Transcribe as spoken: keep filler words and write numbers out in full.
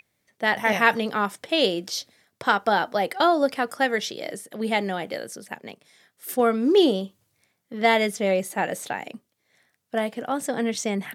that are yeah. happening off page pop up. Like, oh, look how clever she is. We had no idea this was happening. For me, that is very satisfying. But I could also understand